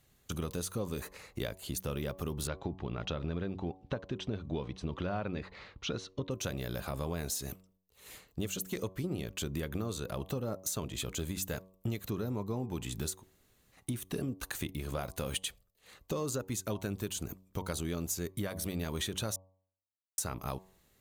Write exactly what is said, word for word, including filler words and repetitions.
groteskowych, jak historia prób zakupu na czarnym rynku taktycznych głowic nuklearnych przez otoczenie Lecha Wałęsy. Nie wszystkie opinie czy diagnozy autora są dziś oczywiste. Niektóre mogą budzić dyskusję. I w tym tkwi ich wartość. To zapis autentyczny, pokazujący, jak zmieniały się czasy. Sam autor